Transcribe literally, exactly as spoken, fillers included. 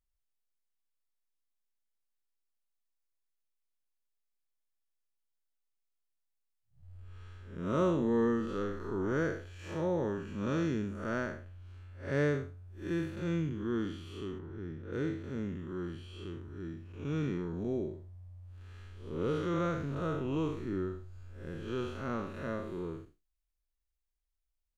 In other words, a correct charge may in fact have fifteen degrees of heat, eighteen degrees of heat, twenty or more. So let's go back and take a look here at just how to calculate.